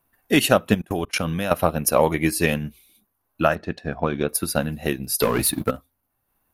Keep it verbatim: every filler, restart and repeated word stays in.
Ich hab dem Tod schon mehrfach ins Auge gesehen, leitete Holger zu seinen Heldenstorys über.